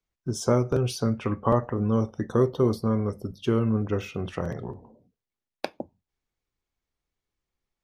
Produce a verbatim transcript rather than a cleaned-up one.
The southern-central part of North Dakota was known as the German-Russian Triangle.